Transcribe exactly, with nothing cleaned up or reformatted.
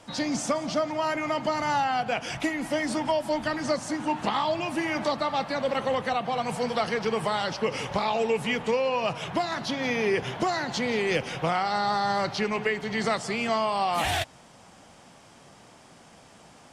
Em São Januário na parada, quem fez o gol foi o camisa cinco, Paulo Vitor, tá batendo para colocar a bola no fundo da rede do Vasco. Paulo Vitor, bate, bate, bate no peito e diz assim, ó...